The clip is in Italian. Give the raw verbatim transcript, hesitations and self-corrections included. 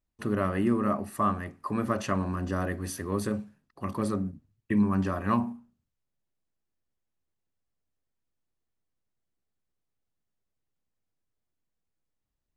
Molto grave. Io ora ho fame. Come facciamo a mangiare queste cose? Qualcosa prima mangiare, no?